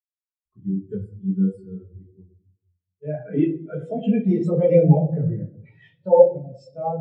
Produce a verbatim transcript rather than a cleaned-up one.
Could you just give us a brief? Yeah, it, unfortunately, it's already a long career. So when I started